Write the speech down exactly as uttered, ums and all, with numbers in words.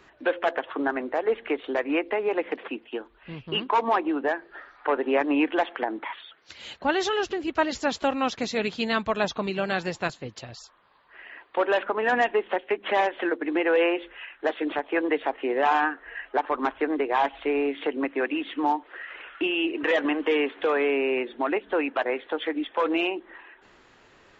dos patas fundamentales, que es la dieta y el ejercicio. Uh-huh. Y como ayuda podrían ir las plantas. ¿Cuáles son los principales trastornos que se originan por las comilonas de estas fechas? Por las comilonas de estas fechas, lo primero es la sensación de saciedad, la formación de gases, el meteorismo, y realmente esto es molesto, y para esto se dispone